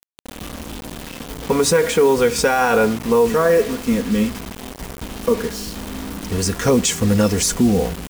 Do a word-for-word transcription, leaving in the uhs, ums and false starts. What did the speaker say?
Homosexuals are sad and lonely. Try it looking at me. Focus. It was a coach from another school.